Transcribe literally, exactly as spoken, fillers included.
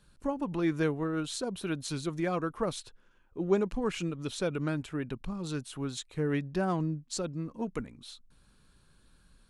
Probably there were subsidences of the outer crust. When a portion of the sedimentary deposits was carried down, sudden openings.